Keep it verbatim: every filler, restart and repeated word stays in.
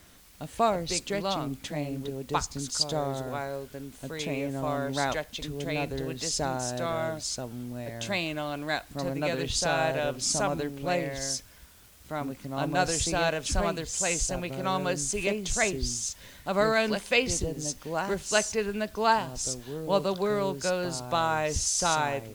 A far stretching train to a distant star, wild and free, a train a far on route stretching to train to a distant star, somewhere, a train on route from to the other side of some other place, from we can another side of some other place, and we can almost see a trace of our own faces reflected in the glass, while the world goes by side